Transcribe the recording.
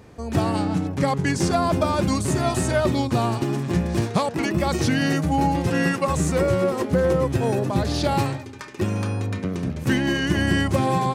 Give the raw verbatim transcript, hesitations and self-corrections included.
Capixaba do seu celular, aplicativo Viva Samba eu vou baixar.